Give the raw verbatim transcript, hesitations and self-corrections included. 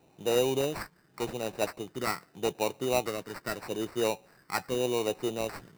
de euros, que es una infraestructura deportiva que va a prestar servicio a todos los vecinos